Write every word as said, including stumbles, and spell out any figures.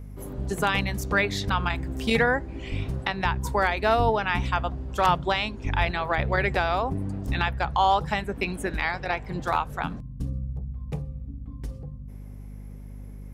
design inspiration on my computer, and that's where I go when I have a draw blank. I know right where to go, and I've got all kinds of things in there that I can draw from.